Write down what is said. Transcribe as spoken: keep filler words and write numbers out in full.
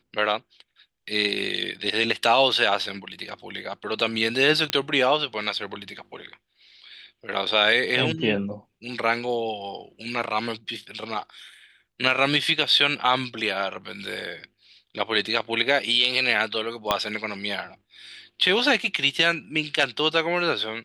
¿verdad? Eh, desde el Estado se hacen políticas públicas, pero también desde el sector privado se pueden hacer políticas públicas, ¿verdad? O sea, es, es un, Entiendo. un rango, una rama, una, una ramificación amplia de repente de las políticas públicas y en general todo lo que pueda hacer en economía, ¿verdad? Che, vos sabés que, Cristian, me encantó esta conversación.